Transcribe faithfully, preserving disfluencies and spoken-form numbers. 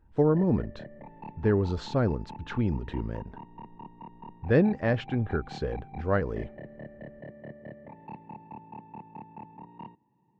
For a moment, there was a silence between the two men. Then Ashton-Kirk said, dryly,